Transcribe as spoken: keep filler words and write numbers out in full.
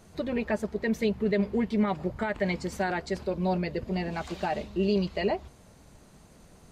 studiului ca să putem să includem ultima bucată necesară acestor norme de punere în aplicare, limitele.